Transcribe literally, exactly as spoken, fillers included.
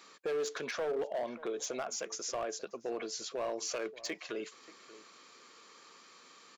There is control on goods, and that's exercised at the borders as well. So particularly